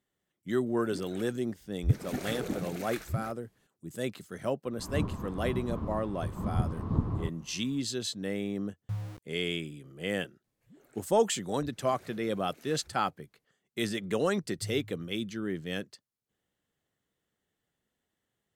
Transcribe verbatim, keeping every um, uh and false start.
Your word is a living thing. It's a lamp and a light, Father. We thank you for helping us. Thank you for lighting up our life, Father. In Jesus' name, amen. Well, folks, you're going to talk today about this topic. Is it going to take a major event?